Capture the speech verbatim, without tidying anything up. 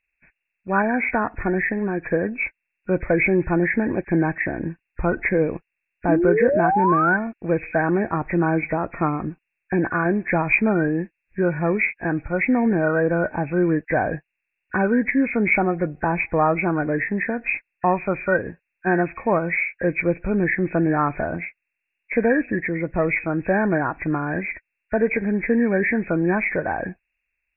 Why I Stopped Punishing My Kids? Replacing Punishment with Connection, Part two, by Bridget McNamara with Family Optimized dot com. And I'm Josh Marie, your host and personal narrator every weekday. I read to you from some of the best blogs on relationships, all for free. And of course, it's with permission from the authors. Today features a post from Family Optimized, but it's a continuation from yesterday.